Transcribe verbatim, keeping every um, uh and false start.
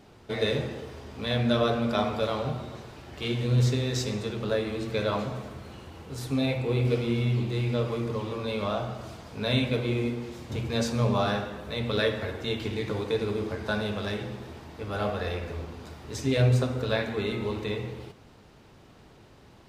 मैं अहमदाबाद में काम कर रहा हूँ, कई दिनों से सेंचुरी प्लाई यूज़ कर रहा हूँ। उसमें कोई कभी उदय का कोई प्रॉब्लम नहीं हुआ, न ही कभी थिकनेस में हुआ है, नहीं प्लाई फटती है, खिल्लिट होते तो कभी फटता नहीं प्लाई, ये बराबर है एकदम। इसलिए हम सब क्लाइंट को यही बोलते हैं